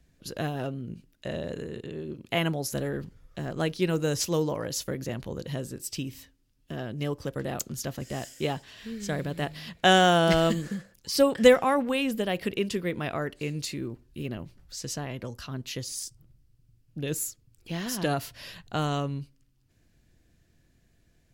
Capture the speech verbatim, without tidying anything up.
um, uh, animals that are uh, like, you know, the slow loris, for example, that has its teeth uh, nail clippered out and stuff like that. Yeah. Sorry about that. Um, so there are ways that I could integrate my art into, you know, societal consciousness yeah. stuff. Um,